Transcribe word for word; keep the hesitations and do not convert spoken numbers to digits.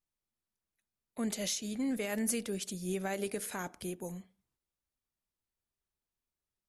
Unterschieden werden sie durch die jeweilige Farbgebung.